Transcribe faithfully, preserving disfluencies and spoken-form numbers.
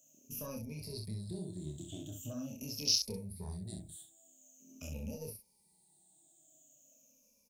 Five meters below the indicator fly is the stonefly nymph, and another